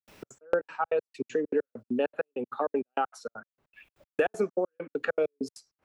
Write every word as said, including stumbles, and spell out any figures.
the third highest contributor of methane and carbon dioxide. That's important because